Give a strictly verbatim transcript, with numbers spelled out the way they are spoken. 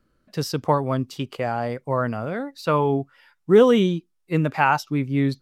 to support one T K I or another. So really, in the past, we've used